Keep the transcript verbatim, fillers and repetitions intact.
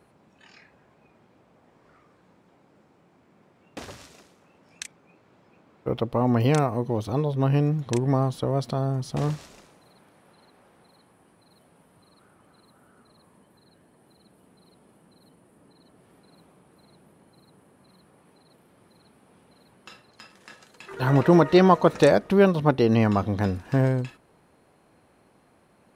So, da bauen wir hier irgendwas anderes noch hin. Guck mal, sowas da, so. Ja, wir tun wir den mal kurz der werden, dass man den hier machen kann.